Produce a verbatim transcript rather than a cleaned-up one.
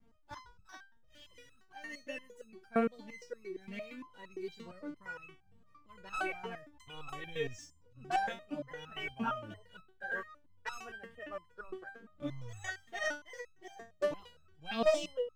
I think that is an incredible history of your name. I think you should wear it with pride. What a badge of honor. Oh, it is. What a badge of honor. Alvin and the Chipmunks girlfriend. Well, well